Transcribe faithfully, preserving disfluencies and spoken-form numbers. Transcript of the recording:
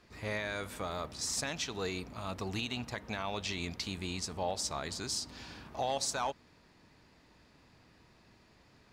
have uh, essentially uh, the leading technology in T Vs of all sizes, all cell